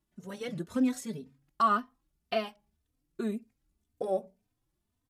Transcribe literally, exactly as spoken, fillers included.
Voyelles de première série. A, E, U, O.